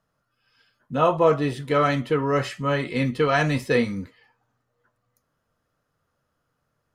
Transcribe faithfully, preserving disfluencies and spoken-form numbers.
Nobody's going to rush me into anything.